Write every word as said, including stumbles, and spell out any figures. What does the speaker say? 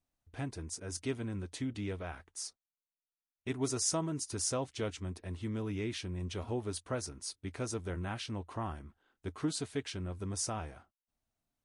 repentance as given in the two D of Acts. It was a summons to self-judgment and humiliation in Jehovah's presence because of their national crime, the crucifixion of the Messiah.